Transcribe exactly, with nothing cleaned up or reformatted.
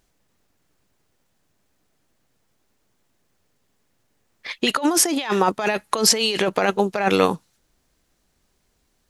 ¿Y cómo se llama para conseguirlo, para comprarlo?